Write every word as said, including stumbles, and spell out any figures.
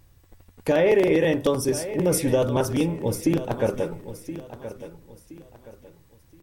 Caere era entonces una ciudad más bien hostil a Cartago.